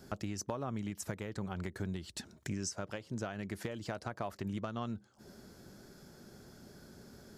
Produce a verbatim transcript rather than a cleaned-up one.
hat die Hisbollah-Miliz Vergeltung angekündigt. Dieses Verbrechen sei eine gefährliche Attacke auf den Libanon